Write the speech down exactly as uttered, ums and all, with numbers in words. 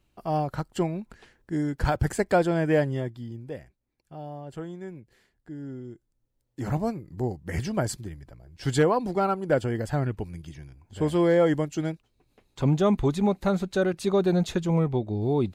아, 각종 그 가, 백색 가전에 대한 이야기인데 아, 저희는 그 여러 번 뭐 매주 말씀드립니다만 주제와 무관합니다. 저희가 사연을 뽑는 기준은. 네. 소소해요. 이번 주는. 점점 보지 못한 숫자를 찍어대는 체중을 보고